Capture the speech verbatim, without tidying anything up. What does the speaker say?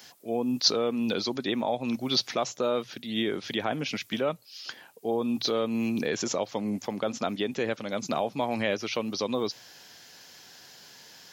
und ähm, somit eben auch ein gutes Pflaster für die für die heimischen Spieler. Und ähm, es ist auch vom vom ganzen Ambiente her, von der ganzen Aufmachung her, ist es schon ein besonderes